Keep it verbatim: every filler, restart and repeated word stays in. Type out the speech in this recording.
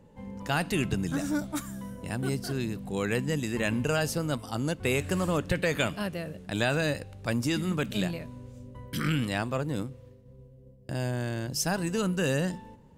കാറ്റ് കിട്ടുന്നില്ല. ഞാൻ വിചാരിച്ചു കുഴഞ്ഞൽ ഇത് രണ്ട് പ്രാവശ്യം അന്ന് ടേക്ക് എന്ന് പറഞ്ഞാൽ ഒറ്റ ടേക്കാണ്, അല്ലാതെ പഞ്ച് ചെയ്തൊന്നും പറ്റില്ല. ഞാൻ പറഞ്ഞു സാർ ഇത് വന്ന്